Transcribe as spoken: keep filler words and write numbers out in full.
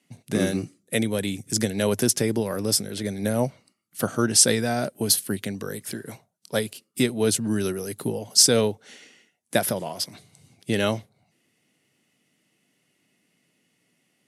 than mm-hmm. anybody is going to know at this table or our listeners are going to know. For her to say that was freaking breakthrough. Like, it was really, really cool. So that felt awesome, you know?